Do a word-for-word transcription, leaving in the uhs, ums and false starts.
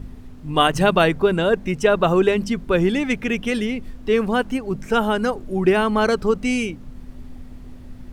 माझ्या बायकोनं तिच्या बाहुल्यांची पहिली विक्री केली तेव्हा ती उत्साहानं उड्या मारत होती.